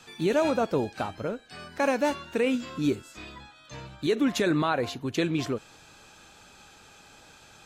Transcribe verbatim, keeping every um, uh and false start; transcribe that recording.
Era odată o capră care avea trei iezi. Iedul cel mare și cu cel mijlociu